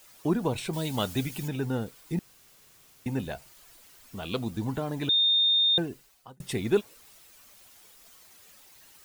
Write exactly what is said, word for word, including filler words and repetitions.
ഒരു വർഷമായി മദ്യപിക്കുന്നില്ലെന്ന് ഇന്നില്ല. നല്ല ബുദ്ധിമുട്ടാണെങ്കിൽ അത് ചെയ്ത